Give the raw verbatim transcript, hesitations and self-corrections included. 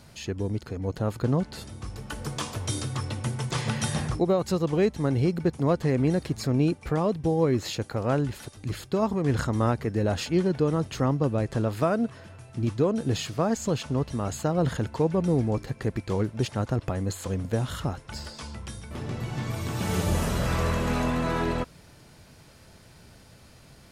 שבו מתקיימות ההפגנות. ובארצות הברית מנהיג בתנועת הימין הקיצוני Proud Boys שקרא לפתוח במלחמה כדי להשאיר את דונלד טראמפ בבית הלבן, נידון ל-שבע עשרה שנות מאסר על חלקו במהומות הקפיטול בשנת אלפיים עשרים ואחת.